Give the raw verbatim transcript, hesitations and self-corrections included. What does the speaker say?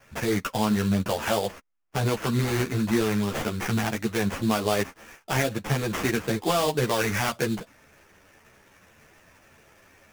take on your mental health. I know for me, in dealing with some traumatic events in my life, I had the tendency to think, well, they've already happened.